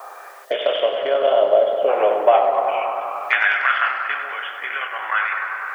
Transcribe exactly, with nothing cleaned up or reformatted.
Es asociada a maestros lombardos.